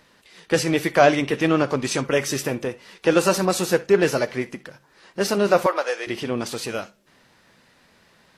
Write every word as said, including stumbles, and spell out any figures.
¿Qué significa alguien que tiene una condición preexistente que los hace más susceptibles a la crítica? Esa no es la forma de dirigir una sociedad.